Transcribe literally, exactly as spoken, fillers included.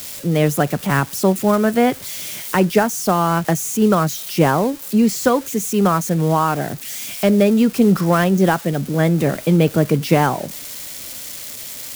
and there's like a capsule form of it. I just saw a sea moss gel. You soak the sea moss in water, and then you can grind it up in a blender and make like a gel.